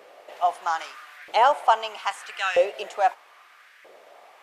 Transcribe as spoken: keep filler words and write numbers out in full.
of money. Our funding has to go into our